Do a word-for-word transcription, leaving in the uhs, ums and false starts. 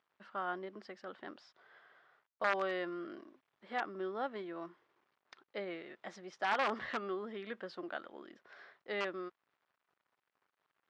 fra nitten seksoghalvfems. Og øhm, her møder vi jo, øh, altså vi starter jo med at møde hele persongalleriet. Øhm,